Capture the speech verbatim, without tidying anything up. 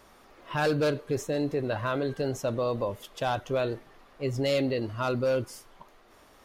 Hallberg Crescent in the Hamilton suburb of Chartwell is named in Hallberg's